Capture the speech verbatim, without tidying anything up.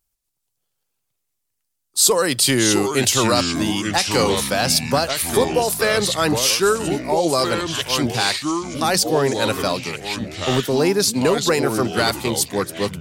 Sorry to Sorry interrupt to the interrupt Echo Fest, but Echo football fans, Fest, I'm sure we all love an action-packed, high-scoring N F L game. But with the latest no-brainer from DraftKings Sportsbook,